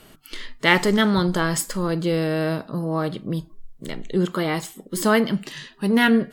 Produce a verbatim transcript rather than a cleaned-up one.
Tehát, hogy nem mondta azt, hogy, hogy mit nem, űrkaját, szóval, hogy nem,